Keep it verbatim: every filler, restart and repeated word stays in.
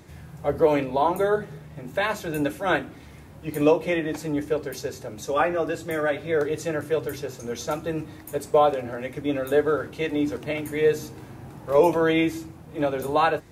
are growing longer and faster than the front, you can locate it, it's in your filter system. So I know this mare right here, it's in her filter system. There's something that's bothering her, and it could be in her liver or kidneys or pancreas or ovaries. You know, there's a lot of